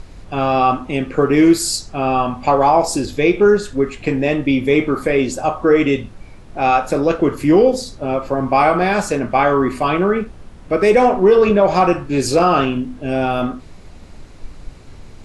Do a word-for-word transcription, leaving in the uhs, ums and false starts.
um, and produce um, pyrolysis vapors, which can then be vapor phased, upgraded uh, to liquid fuels uh, from biomass in a biorefinery. But they don't really know how to design um,